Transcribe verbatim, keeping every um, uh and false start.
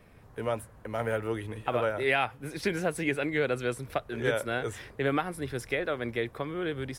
Wir machen's, machen wir halt wirklich nicht. Aber, aber ja, ja das, stimmt, das hat sich jetzt angehört, als wäre es ein, ein Witz, ja, ne? Nee, wir machen es nicht fürs Geld, aber wenn Geld kommen würde, würde ich